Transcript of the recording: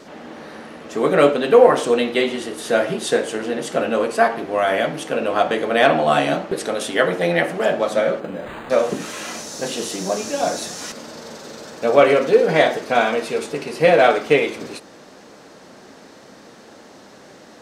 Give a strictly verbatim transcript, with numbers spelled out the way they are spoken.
So we're going to open the door so it engages its uh, heat sensors, and it's going to know exactly where I am. It's going to know how big of an animal I am. It's going to see everything in infrared once I open it. So let's just see what he does. Now what he'll do half the time is he'll stick his head out of the cage with his